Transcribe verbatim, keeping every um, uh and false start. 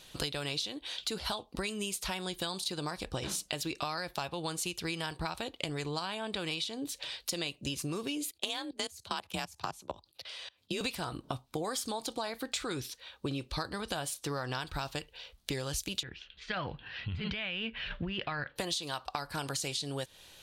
donation to help bring these timely films to the marketplace, as we are a five oh one c three nonprofit and rely on donations to make these movies and this podcast possible. You become a force multiplier for truth when you partner with us through our nonprofit, Fearless Features. So today we are finishing up our conversation with